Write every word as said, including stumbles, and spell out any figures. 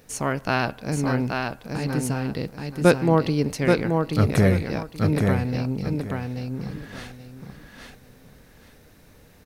sort that, and sort then that, and I then designed it. I designed but more it, the interior, but more the okay. interior, yeah, okay. and the branding, yeah, and okay. the branding. And the branding.